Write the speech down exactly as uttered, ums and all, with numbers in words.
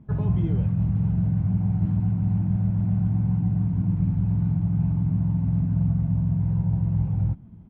Turbo Buick.